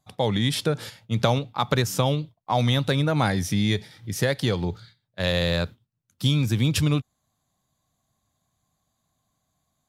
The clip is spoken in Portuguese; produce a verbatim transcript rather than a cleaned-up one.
Paulista, então a pressão aumenta ainda mais. E isso é aquilo, é, quinze, vinte minutos